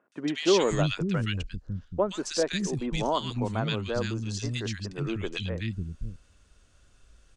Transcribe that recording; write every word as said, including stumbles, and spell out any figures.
To be sure, laughed the Frenchman, one suspects it will be long before Mademoiselle loses interest in the Rue de la Paix.